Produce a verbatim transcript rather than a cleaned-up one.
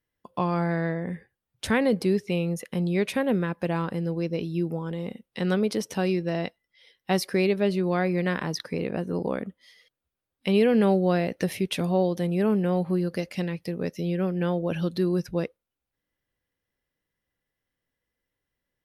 are trying to do things and you're trying to map it out in the way that you want it. And let me just tell you that as creative as you are, you're not as creative as the Lord. And you don't know what the future holds, and you don't know who you'll get connected with, and you don't know what he'll do with what